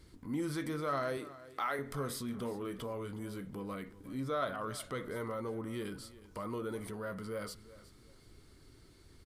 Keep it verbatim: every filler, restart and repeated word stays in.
Music is alright. I personally don't relate to all his music, but like he's alright. I respect him. I know what he is, but I know that nigga can rap his ass.